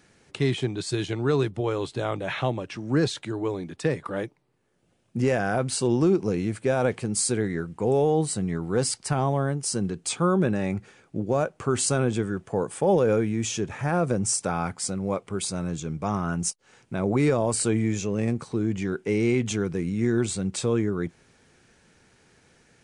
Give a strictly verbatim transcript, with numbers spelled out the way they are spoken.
decision really boils down to how much risk you're willing to take, right? Yeah, absolutely. You've got to consider your goals and your risk tolerance in determining what percentage of your portfolio you should have in stocks and what percentage in bonds. Now, we also usually include your age or the years until you're retired.